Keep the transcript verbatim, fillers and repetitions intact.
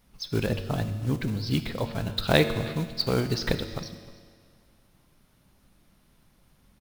Jetzt würde etwa eine Minute Musik auf eine drei Komma fünf Zoll Diskette passen.